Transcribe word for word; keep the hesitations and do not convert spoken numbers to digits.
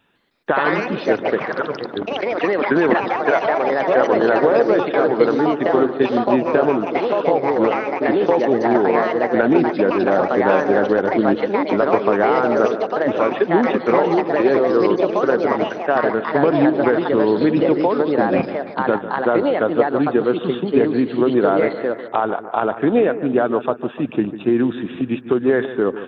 tanti si aspettano, tenevano, siamo nella guerra e siamo veramente quello che siamo il fuoco, il fuoco la nebbia della, della, della guerra, quindi la propaganda, i falsi annunci, però potrebbero attaccare verso Mariupol, verso Melitopol, da Zaporizia verso sud e addirittura mirare alla, alla Crimea, quindi hanno fatto sì che, che i russi si distogliessero